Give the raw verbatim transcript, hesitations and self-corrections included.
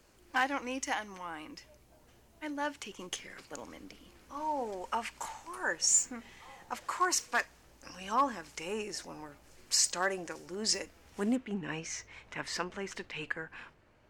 I don't need to unwind. I love taking care of little Mindy. Oh, of course. Hmm. Of course, but we all have days when we're starting to lose it. Wouldn't it be nice to have someplace to take her,